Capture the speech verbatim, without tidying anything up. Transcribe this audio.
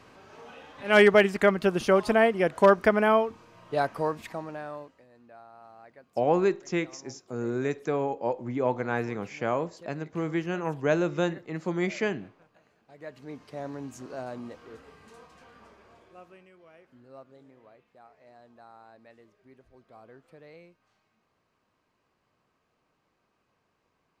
And all your buddies are coming to the show tonight? You got Corb coming out? Yeah, Corb's coming out. And uh, I got all it takes is a little reorganizing of shelves and the provision of relevant information. I got to meet Cameron's uh, lovely new wife. Lovely new wife, yeah. And uh, I met his beautiful daughter today.